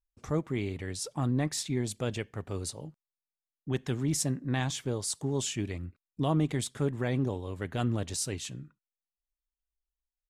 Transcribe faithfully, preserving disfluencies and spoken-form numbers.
appropriators on next year's budget proposal. With the recent Nashville school shooting, lawmakers could wrangle over gun legislation.